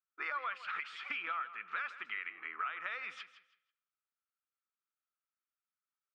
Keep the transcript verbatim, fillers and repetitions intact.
The O S I C aren't investigating me, right, Hayes?